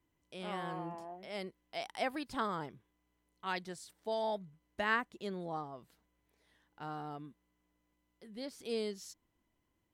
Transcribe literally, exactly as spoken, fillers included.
And Aww. and every time I just fall back in love. Um, this is